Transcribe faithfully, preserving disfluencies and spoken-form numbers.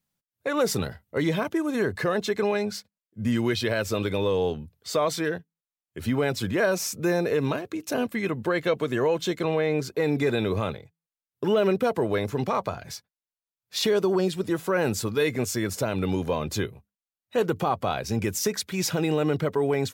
Hey, listener, are you happy with your current chicken wings? Do you wish you had something a little saucier? If you answered yes, then it might be time for you to break up with your old chicken wings and get a new honey. Lemon pepper wing from Popeyes. Share the wings with your friends so they can see it's time to move on, too. Head to Popeyes and get six-piece honey lemon pepper wings